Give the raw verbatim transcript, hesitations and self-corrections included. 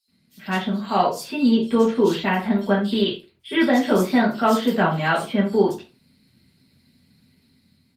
发生后，悉尼多处沙滩关闭。日本首相高市早苗宣布